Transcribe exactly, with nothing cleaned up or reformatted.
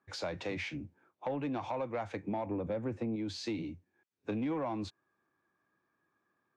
excitation, holding a holographic model of everything you see, the neurons